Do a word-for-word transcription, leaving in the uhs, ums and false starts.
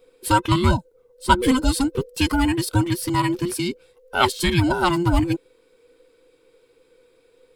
చోట్లలో సభ్యుల కోసం ప్రత్యేకమైన డిస్కౌంట్లు ఇస్తున్నారని తెలిసి ఆశ్చర్యము ఆనందం అని